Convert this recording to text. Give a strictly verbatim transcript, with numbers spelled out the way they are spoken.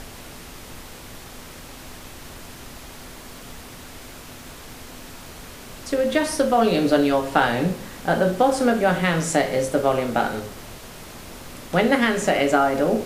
To adjust the volumes on your phone, at the bottom of your handset is the volume button. When the handset is idle,